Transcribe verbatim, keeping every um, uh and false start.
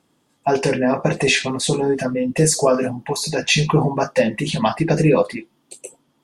Al torneo partecipano solitamente squadre composte da cinque combattenti chiamati Patrioti.